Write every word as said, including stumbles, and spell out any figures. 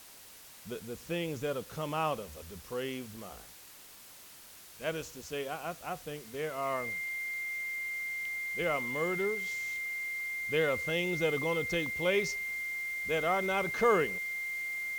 the, the things that have come out of a depraved mind. That is to say, I, I think there are, there are murders, there are things that are going to take place that are not occurring.